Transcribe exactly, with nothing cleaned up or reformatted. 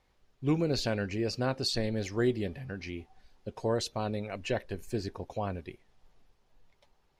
Luminous energy is not the same as radiant energy, the corresponding objective physical quantity.